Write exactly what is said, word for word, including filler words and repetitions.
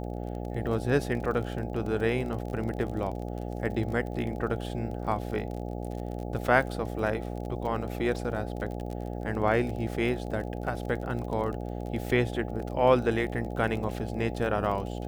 It was his introduction to the reign of primitive law, and he met the introduction halfway. The facts of life took on a fiercer aspect, and while he faced that aspect uncovered, he faced it with all the latent cunning of his nature aroused.